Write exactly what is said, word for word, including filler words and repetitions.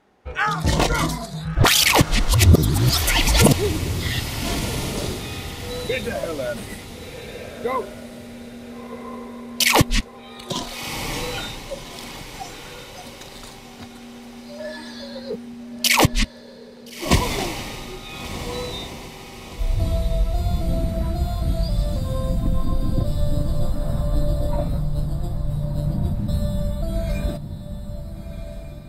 Get the hell out of here. Go!